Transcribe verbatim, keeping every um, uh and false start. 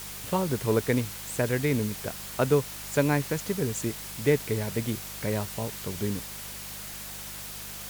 ꯏꯝꯐꯥꯜꯗ ꯊꯣꯛꯂꯛꯀꯅꯤ ꯁꯦꯇꯔꯗꯦ ꯅꯨꯃꯤꯠꯇ ꯑꯗꯣ ꯁꯉꯥꯏ ꯐꯦꯁꯇꯤꯚꯦꯜ ꯑꯁꯤ ꯗꯦꯠ ꯀꯌꯥꯗꯒꯤ ꯀꯌꯥ ꯐꯥꯎ ꯇꯧꯗꯣꯏꯅꯣ?